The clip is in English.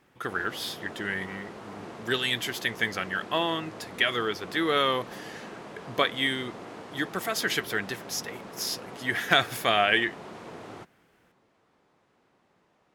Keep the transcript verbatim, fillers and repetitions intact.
careers. You're doing really interesting things on your own, together as a duo, but you your professorships are in different states. Like you have uh, you,